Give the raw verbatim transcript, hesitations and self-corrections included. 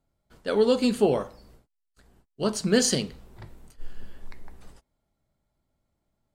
that we're looking for? What's missing?